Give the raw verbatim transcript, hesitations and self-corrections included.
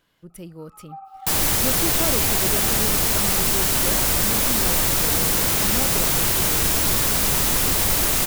rute igoti rũtuĩko rũkĩgeria kũhũthĩra mũndũ ũcio mũthenya wa gatano no ndwahotire.